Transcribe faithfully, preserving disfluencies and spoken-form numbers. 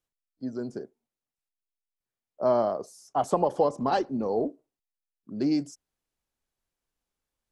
isn't it? Uh, as some of us might know, Leeds